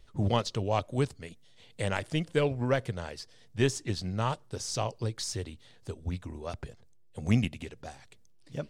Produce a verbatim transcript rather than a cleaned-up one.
who wants to walk with me. And I think they'll recognize this is not the Salt Lake City that we grew up in, and we need to get it back. Yep.